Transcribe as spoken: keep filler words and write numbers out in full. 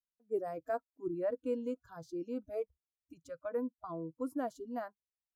गिरायकाक courier केल्ली खाशेली भेट तिचेकडेन पावूंकुच नाशिल्ल्यान